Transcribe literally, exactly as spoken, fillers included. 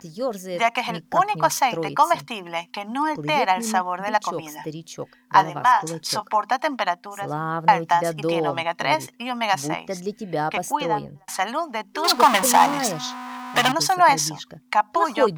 ya que es el único aceite comestible que no altera el sabor de la comida. Además, soporta temperaturas altas y tiene omega tres y omega seis, que cuidan la salud de tus comensales. Pero no solo eso, capullo